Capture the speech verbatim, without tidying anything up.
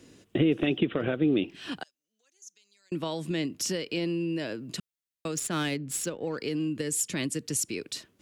Hey, thank you for having me. Uh, what has been your involvement in uh, both sides or in this transit dispute?